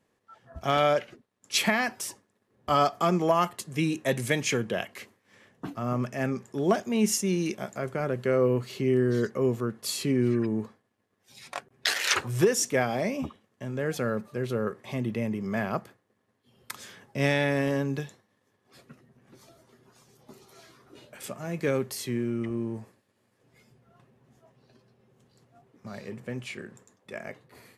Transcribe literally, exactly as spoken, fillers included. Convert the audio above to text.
Uh, chat uh, unlocked the adventure deck. Um, and let me see, I've got to go here over to this guy. And there's our, there's our handy dandy map. And if I go to my adventure deck,